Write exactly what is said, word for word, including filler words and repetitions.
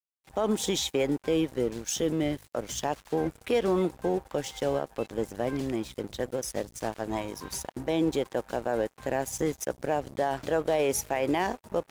Po mszy świętej wyruszymy w orszaku w kierunku kościoła pod wezwaniem Najświętszego Serca Pana Jezusa. Będzie to kawałek trasy, co prawda droga jest fajna, bo